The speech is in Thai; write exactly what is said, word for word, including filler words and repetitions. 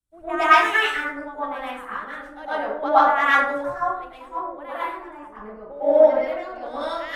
ย้ายให้อากูกลัวแมลงสาบมากเออเดี๋ยวกูเอาตากูเข้าไปในห้องกูได้ให้แมลงสาบเดี๋ยวกูจะได้ไม่ต้องเดี๋ยวมึง